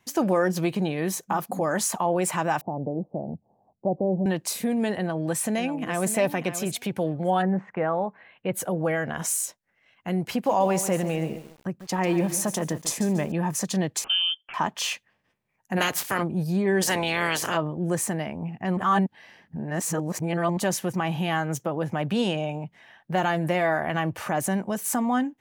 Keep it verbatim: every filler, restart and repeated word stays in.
the words we can use, of course, always have that foundation. But there's an attunement and a listening. And a listening. I always say if I could I teach people one skill, it's awareness. And people always say to me, like, Jaya, you have such an attunement. You have such an attuned touch. And that's from years and years of listening. And on this, you know, just with my hands, but with my being, that I'm there and I'm present with someone.